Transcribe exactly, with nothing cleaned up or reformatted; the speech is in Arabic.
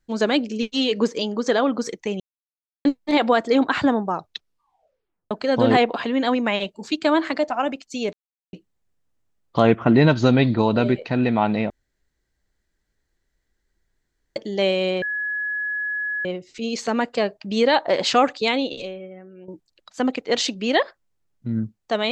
مزمج ليه جزئين، الجزء الاول والجزء التاني، هيبقوا هتلاقيهم احلى من بعض. لو كده دول طيب. هيبقوا حلوين قوي معاك، وفي كمان حاجات عربي كتير. طيب خلينا في ذا ميج، هو ده آه، بيتكلم عن ايه؟ ل- في سمكة كبيرة، آه، شارك يعني، آم، سمكة قرش كبيرة. مم. تمام.